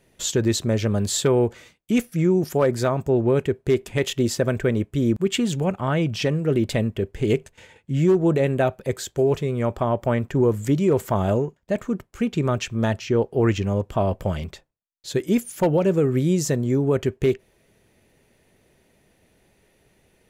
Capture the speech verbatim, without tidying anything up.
to this measurement. So if you, for example, were to pick H D seven twenty p, which is what I generally tend to pick, you would end up exporting your PowerPoint to a video file that would pretty much match your original PowerPoint. So if for whatever reason you were to pick